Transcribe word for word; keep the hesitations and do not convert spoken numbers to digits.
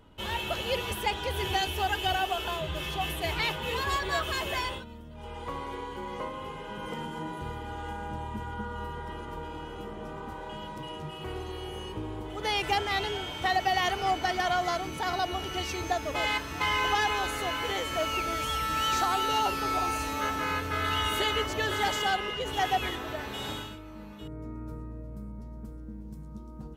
yirmi sekiz ildən sonra Qarabağa aldım. Çox səhət. Qarabağa sən. Bu dəqiqə mənim tələbələrim orada yaralarım sağlamlığı keşiyində durur. Var olsun prezidentimiz, şanlı ordumuz. Sevinç göz yaşlarımı gizlədə bilmirəm.